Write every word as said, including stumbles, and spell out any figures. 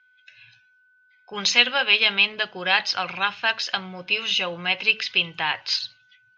Conserva bellament decorats els ràfecs amb motius geomètrics pintats.